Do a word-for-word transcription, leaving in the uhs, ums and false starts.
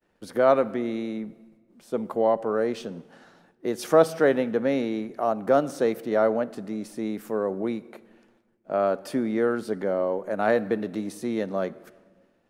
There's got to be some cooperation. It's frustrating to me on gun safety. I went to D C for a week uh, two years ago, and I hadn't been to D C in like